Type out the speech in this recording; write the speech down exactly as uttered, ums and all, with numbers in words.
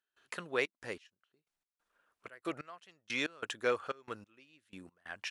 I can wait patiently, but I could not endure to go home and leave you, Madge.